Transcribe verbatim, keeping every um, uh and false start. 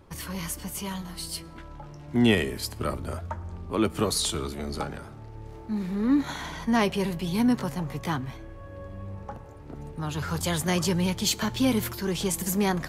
Twoja specjalność. Nie jest, prawda? Wolę prostsze rozwiązania. Mhm. Najpierw bijemy, potem pytamy. Może chociaż znajdziemy jakieś papiery, w których jest wzmianka